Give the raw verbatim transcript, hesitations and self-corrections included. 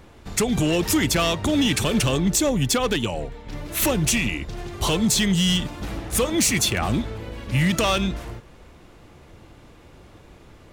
中国最佳工艺传承教育家的有范志、彭清一、曾仕强、于丹。